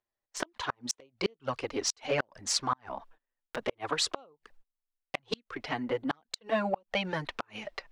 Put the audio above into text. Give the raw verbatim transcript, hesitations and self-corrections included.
Sometimes they did look at his tail and smile, but they never spoke, and he pretended not to know what they meant by it.